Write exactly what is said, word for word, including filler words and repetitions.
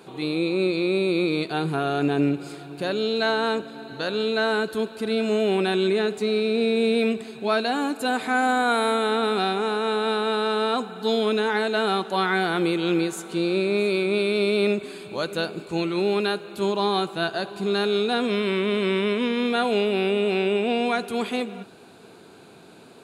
أهانا كلا بل لا تكرمون اليتيم ولا تحاضون على طعام المسكين وتأكلون التراث أكلا لما وتحب